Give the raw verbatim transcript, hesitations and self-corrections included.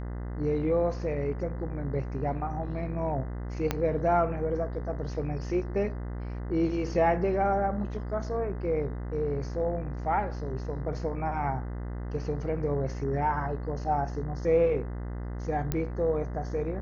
y ellos se dedican como a investigar más o menos si es verdad o no es verdad que esta persona existe, y se han llegado a dar muchos casos de que eh, son falsos y son personas que sufren de obesidad y cosas así. No sé si han visto esta serie.